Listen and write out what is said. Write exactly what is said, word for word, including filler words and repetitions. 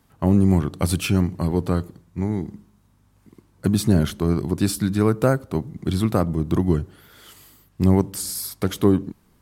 А он не может. А зачем? А вот так? Ну, объясняю, что вот если делать так, то результат будет другой. Ну вот, так что